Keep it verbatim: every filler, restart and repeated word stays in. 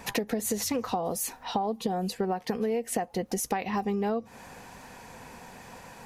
After persistent calls, Hall Jones reluctantly accepted despite having no